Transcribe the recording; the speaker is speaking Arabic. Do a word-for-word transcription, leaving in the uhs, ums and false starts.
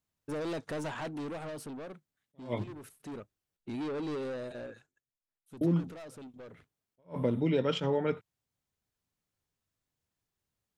عايز اقول لك كذا حد يروح راس البر يجي اه. لي بفطيره، يجي يقول لي آه، فطيره بول. راس البر. اه بلبول يا باشا، هو ملك.